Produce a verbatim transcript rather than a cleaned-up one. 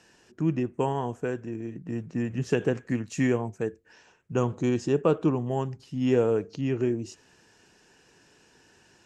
Tout dépend en fait de, de- de- d'une certaine culture en fait. Donc, euh, c'est pas tout le monde qui, euh, qui réussit